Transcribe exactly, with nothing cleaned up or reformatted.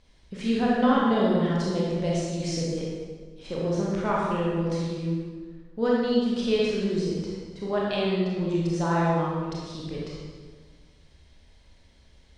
If you have not known how to make the best use of it, if it was unprofitable to you, what need you care to lose it? To what end would you desire longer to keep it?